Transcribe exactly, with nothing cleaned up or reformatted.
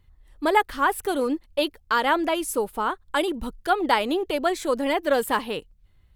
मला खास करून एक आरामदायी सोफा आणि भक्कम डायनिंग टेबल शोधण्यात रस आहे.